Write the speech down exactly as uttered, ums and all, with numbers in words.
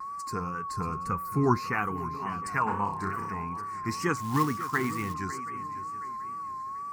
to to to foreshadow and tell about different things. It's just really crazy and just